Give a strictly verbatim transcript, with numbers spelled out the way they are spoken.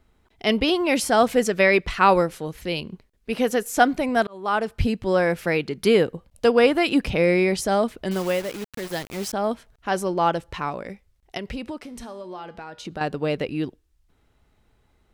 And being yourself is a very powerful thing because it's something that a lot of people are afraid to do. The way that you carry yourself and the way that you present yourself has a lot of power. And people can tell a lot about you by the way that you